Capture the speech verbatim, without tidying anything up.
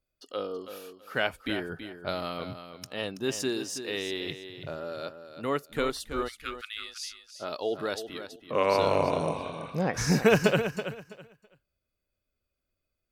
of craft beer, um, and this is a uh, North Coast Brewing Company's uh, Old Rasputin. Oh, so, so. Nice.